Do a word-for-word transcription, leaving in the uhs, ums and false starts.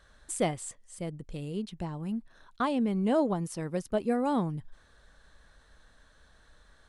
"Princess," said the page, bowing, "I am in no one's service but your own."